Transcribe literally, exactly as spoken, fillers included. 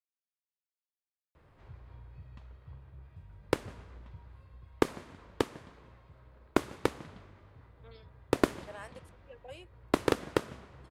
كان عندك فوبيا طيب؟